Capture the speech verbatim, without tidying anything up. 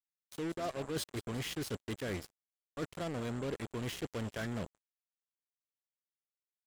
चौदा ऑगस्ट एकोणीसशे सत्तेचाळीस, अठरा नोव्हेंबर एकोणीसशे पंच्याण्णव.